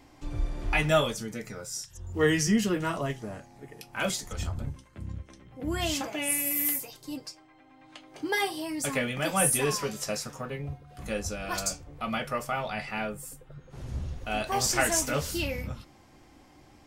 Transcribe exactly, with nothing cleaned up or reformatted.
I know, it's ridiculous. Where he's usually not like that. Okay. I wish to go shopping. Wait shopping. a second. My hair's Okay, we might want to do this for the test recording, because uh, on my profile I have uh, overpowered stuff. Here.